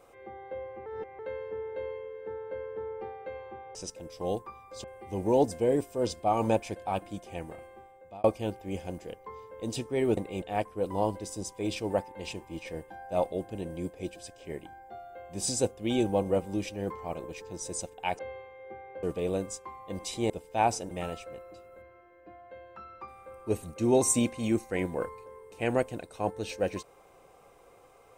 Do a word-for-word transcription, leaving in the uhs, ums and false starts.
Access control. So the world's very first biometric I P camera, BioCam three hundred, integrated with an accurate long-distance facial recognition feature that will open a new page of security. This is a three in one revolutionary product which consists of access, surveillance, and T M, the fast and management. With dual C P U framework, camera can accomplish registration